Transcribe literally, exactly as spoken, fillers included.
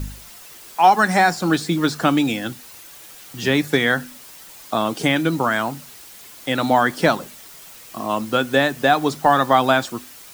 Auburn has some receivers coming in, Jay Fair, um, Camden Brown, and Amari Kelly. Um, but that, that was part of our last re-